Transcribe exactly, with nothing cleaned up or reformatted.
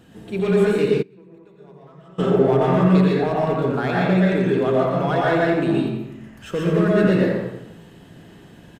কি বলেছে এটি ওয়ান এর অর্থ হলো নাইন বাই টু অর্থাৎ নয় বাই দুই। সমীকরণটি দেখেন